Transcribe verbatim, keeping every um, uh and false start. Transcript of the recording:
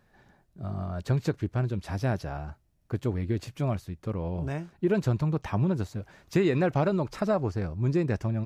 어, 정치적 비판은 좀 자제하자. 그쪽 외교에 집중할 수 있도록 네. 이런 전통도 다 무너졌어요. 제 옛날 발언록 찾아보세요. 문재인 대통령